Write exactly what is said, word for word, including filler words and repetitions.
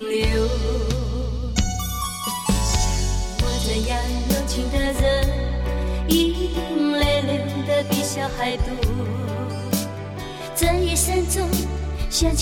流。我怎样有情的人，一定泪流的比小孩多。这一生中想